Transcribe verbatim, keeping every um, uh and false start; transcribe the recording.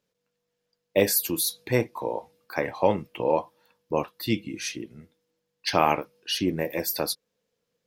Estus peko kaj honto mortigi ŝin, ĉar ŝi ne estas